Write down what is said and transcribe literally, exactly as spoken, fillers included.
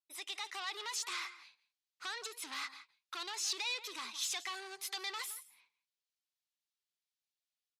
日付が変わりました。本日はこの白雪が秘書官を務めます。